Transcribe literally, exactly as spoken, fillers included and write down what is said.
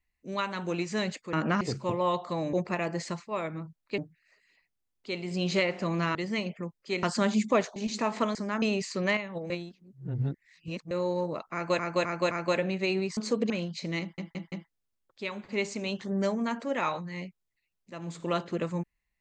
um anabolizante, por exemplo, eles colocam comparado dessa forma? Porque, que eles injetam, na, por exemplo, que eles, a gente pode, a gente estava falando na isso, né? Uhum. Eu, agora, agora, agora, agora me veio isso sobre a mente, né? Que é um crescimento não natural, né? Da musculatura, vamos